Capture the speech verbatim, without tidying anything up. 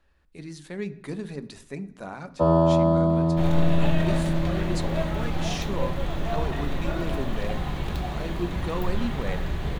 It is very good of him to think that, she murmured. If I was quite sure how it would be living there, I would go anywhere.